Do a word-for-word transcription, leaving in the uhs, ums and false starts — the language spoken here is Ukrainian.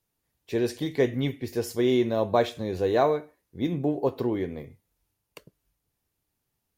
Через кілька днів після своєї необачної заяви він був отруєний.